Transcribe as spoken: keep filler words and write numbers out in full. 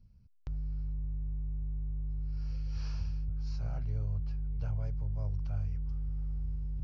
салют давай поболтаем